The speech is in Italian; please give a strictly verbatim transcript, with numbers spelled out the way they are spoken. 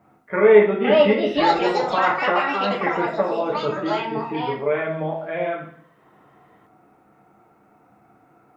Credo di Credo sì, di sì, ce l'abbiamo fatta anche questa volta, sì, sì, sì, dovremmo. Eh,